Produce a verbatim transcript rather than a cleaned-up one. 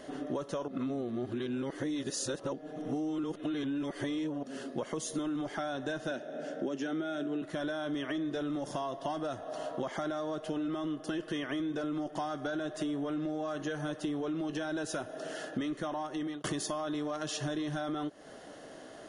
وترمومه للحي الستبولق للحي وحسن المحادثة وجمال الكلام عند المخاطبة وحلاوة المنطق عند المقابلة والمواجهة والمجالسة من كرائم الخصال وأشهرها من